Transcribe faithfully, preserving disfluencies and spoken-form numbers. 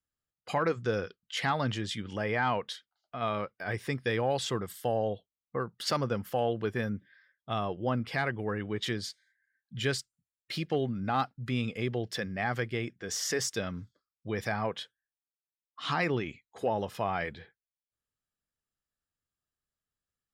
part of the challenges you lay out, uh, I think they all sort of fall, or some of them fall within uh, one category, which is just people not being able to navigate the system without highly qualified